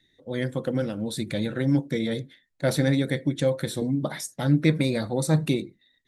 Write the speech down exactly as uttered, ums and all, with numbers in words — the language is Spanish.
voy a enfocarme en la música. Hay ritmos que hay canciones yo que he escuchado que son bastante pegajosas que